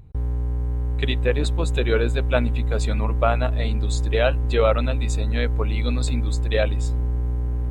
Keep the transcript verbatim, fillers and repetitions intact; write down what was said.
Criterios posteriores de planificación urbana e industrial llevaron al diseño de polígonos industriales.